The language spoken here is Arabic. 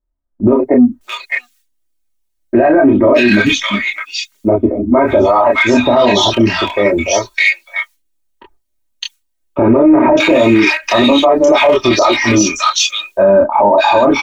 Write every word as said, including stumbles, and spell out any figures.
دول كان. لا لا مش بواقي، مفيش ما في مركز واحد انت هوا حسب السكان فاهم. كمان حتى يعني انا برضه عايز اقول حاجه ما تزعلش مني. آه، حوار حوار